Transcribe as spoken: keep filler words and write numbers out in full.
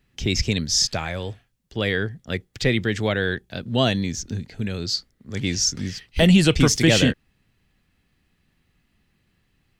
Case Keenum style player. Like Teddy Bridgewater, uh, one, he's who knows, like he's he's and he's a proficient. Together.